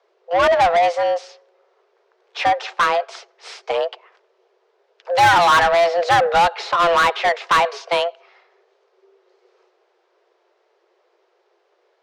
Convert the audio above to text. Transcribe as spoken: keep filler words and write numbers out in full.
One of the reasons church fights stink. There are a lot of reasons. There are books on why church fights stink.